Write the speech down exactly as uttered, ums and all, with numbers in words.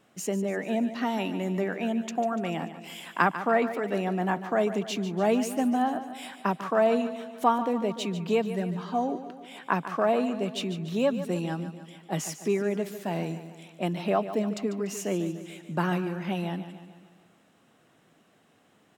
and they're in pain and they're in torment. I pray for them, and I pray that you raise them up. I pray, Father, that you give them hope. I pray that you give them a spirit of faith and help them to receive by your hand.